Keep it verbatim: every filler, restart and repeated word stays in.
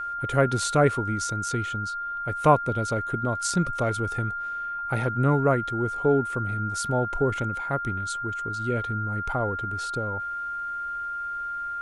I tried to stifle these sensations. I thought that as I could not sympathize with him, I had no right to withhold from him the small portion of happiness which was yet in my power to bestow.